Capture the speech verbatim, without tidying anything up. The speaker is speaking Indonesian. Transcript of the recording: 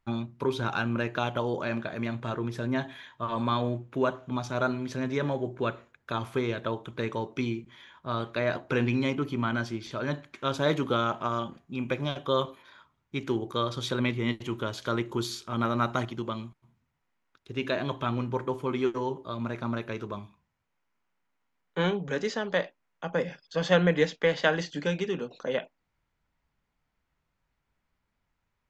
perusahaan mereka atau U M K M yang baru misalnya uh, mau buat pemasaran, misalnya dia mau buat kafe atau kedai kopi, uh, kayak brandingnya itu gimana sih? Soalnya uh, saya juga uh, impact-nya ke itu ke sosial medianya juga sekaligus uh, nata-nata gitu Bang. Jadi kayak ngebangun portofolio uh, mereka-mereka itu Bang. Hmm, berarti sampai apa ya? Sosial media spesialis juga gitu dong, kayak